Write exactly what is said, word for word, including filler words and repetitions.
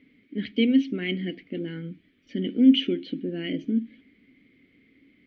Nachdem es Meinhard gelang, seine Unschuld zu beweisen,